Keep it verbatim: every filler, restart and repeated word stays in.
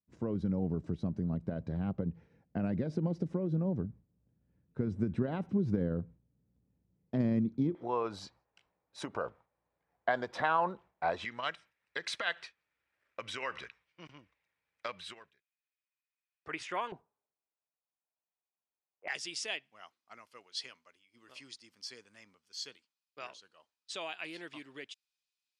frozen over for something like that to happen. And I guess it must have frozen over because the draft was there and it was superb. And the town, as you might expect, absorbed it. Mm-hmm. Absorbed it. Pretty strong. As he said. Well, I don't know if it was him, but he, he refused well, to even say the name of the city well, years ago. So I, I interviewed oh. Rich.